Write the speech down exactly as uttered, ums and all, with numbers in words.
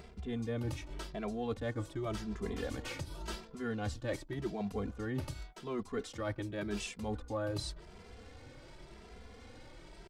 ten damage, and a wall attack of two hundred twenty damage. Very nice attack speed at one point three, low crit strike and damage multipliers.